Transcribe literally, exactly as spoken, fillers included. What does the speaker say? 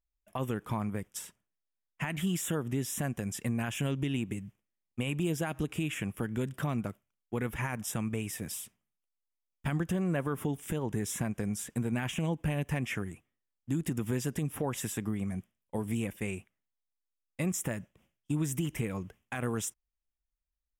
other convicts. Had he served his sentence in National Bilibid, maybe his application for good conduct would have had some basis. Pemberton never fulfilled his sentence in the National Penitentiary due to the Visiting Forces Agreement, or V F A. Instead, he was detailed at a rest-